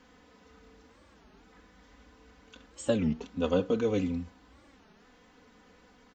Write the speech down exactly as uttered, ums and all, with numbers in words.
салют давай поговорим